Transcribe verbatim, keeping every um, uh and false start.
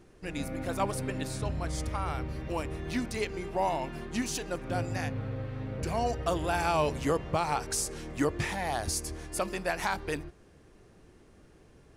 because I was spending so much time on you did me wrong, you shouldn't have done that. Don't allow your box, your past, something that happened